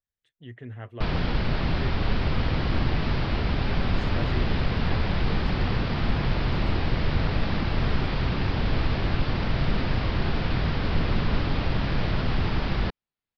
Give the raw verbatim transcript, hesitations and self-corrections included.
you can have like